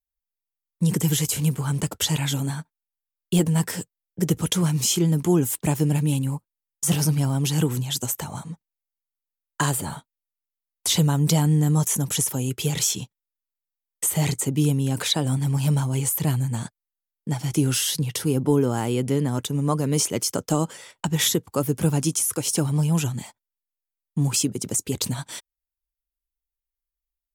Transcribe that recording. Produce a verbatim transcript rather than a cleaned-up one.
Nigdy w życiu nie byłam tak przerażona. Jednak, gdy poczułam silny ból w prawym ramieniu, zrozumiałam, że również dostałam. Aza. Trzymam Giannę mocno przy swojej piersi. Serce bije mi jak szalone, moja mała jest ranna. Nawet już nie czuję bólu, a jedyne, o czym mogę myśleć, to to, aby szybko wyprowadzić z kościoła moją żonę. Musi być bezpieczna.